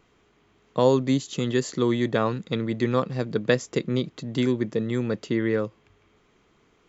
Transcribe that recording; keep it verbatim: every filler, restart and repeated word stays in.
all these changes slow you down and we do not have the best technique to deal with the new material